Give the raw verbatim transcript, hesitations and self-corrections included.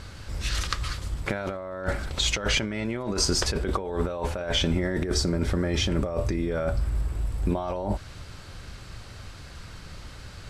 Got our instruction manual. This is typical Revell fashion here. It gives some information about the uh, model.